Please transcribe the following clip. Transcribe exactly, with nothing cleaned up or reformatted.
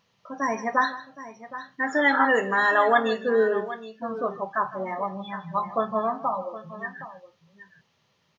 เข้าใจใช่ปะเข้าใจใช่ปะนักแสดงคนอื่นมาแล้ววันนี้คือวันนี้คือส่วนเขากลับไปแล้วอ่ะเนี่ยบางคนเขาต้องต่อบทคนเขาต้องต่อบท